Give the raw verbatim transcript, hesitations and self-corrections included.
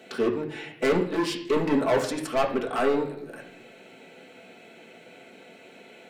treten, endlich in den Aufsichtsrat mit ein,